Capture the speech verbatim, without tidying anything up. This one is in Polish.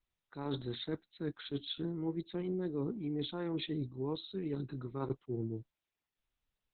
Każdy szepce, krzyczy, mówi co innego i mieszają się ich głosy jak gwar tłumu.